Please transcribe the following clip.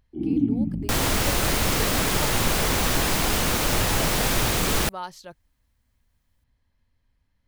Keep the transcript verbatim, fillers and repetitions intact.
ਕਿ ਲੋਕ ਦੇ ਵਿਸ਼ਵਾਸ ਰੱਖ